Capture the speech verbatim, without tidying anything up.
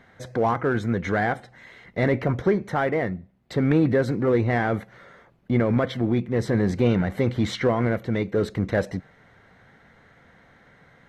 blockers in the draft, and a complete tight end, to me, doesn't really have, you know, much of a weakness in his game. I think he's strong enough to make those contested